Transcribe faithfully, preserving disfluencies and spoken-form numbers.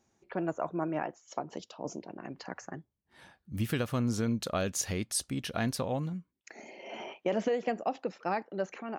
können das auch mal mehr als zwanzigtausend an einem Tag sein. Wie viel davon sind als Hate Speech einzuordnen? Ja, das werde ich ganz oft gefragt und das kann man